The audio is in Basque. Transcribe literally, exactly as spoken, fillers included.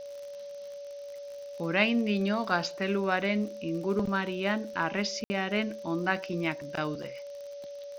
Oraindino gazteluaren ingurumarian harresiaren hondakinak daude.